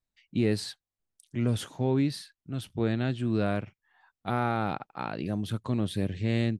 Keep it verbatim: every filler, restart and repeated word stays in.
y es, los hobbies nos pueden ayudar a, a, digamos, a conocer gente